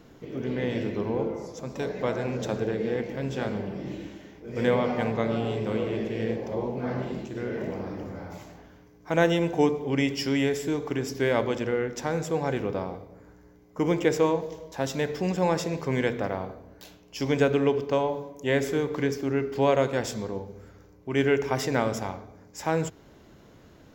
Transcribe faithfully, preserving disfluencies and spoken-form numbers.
부름에 이르도록 선택받은 자들에게 편지하노니 은혜와 평강이 너희에게 더욱 많이 있기를 원하노라. 하나님 곧 우리 주 예수 그리스도의 아버지를 찬송하리로다. 그분께서 자신의 풍성하신 긍휼에 따라 죽은 자들로부터 예수 그리스도를 부활하게 하심으로 우리를 다시 낳으사 산소